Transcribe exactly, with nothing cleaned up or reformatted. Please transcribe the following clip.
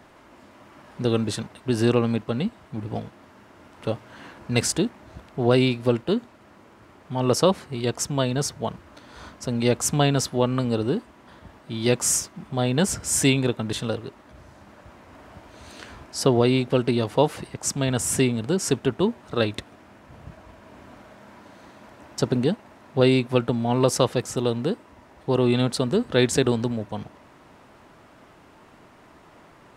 இந்த கண்டிஷன் இப்படி ஜீரோவில் மீட் பண்ணி இப்படி போகும். So next Y equal to modulus of X minus one. So இங்கே எக்ஸ் மைனஸ் ஒன்னுங்கிறது எக்ஸ் மைனஸ் சிங்கிற கண்டிஷனில் இருக்குது. So Y equal to F of X minus சிங்கிறது shift to right. So இப்போ இங்கே Y equal to modulus of எக்ஸில் வந்து ஒரு units வந்து right side வந்து மூவ் பண்ணும்.